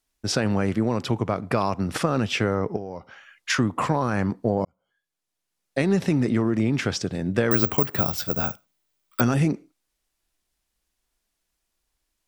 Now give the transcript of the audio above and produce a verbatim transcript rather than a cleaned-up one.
The same way, if you want to talk about garden furniture or true crime or anything that you're really interested in, there is a podcast for that. And I think